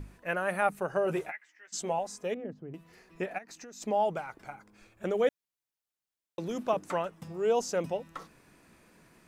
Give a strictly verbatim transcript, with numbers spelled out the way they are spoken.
And I have for her the extra small, stay here, sweetie, the extra small backpack. And the way, loop up front, real simple.